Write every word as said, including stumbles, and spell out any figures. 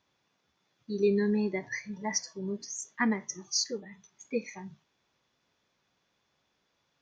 Il est nommé d'après l'astronaute amateur slovaque Štefan.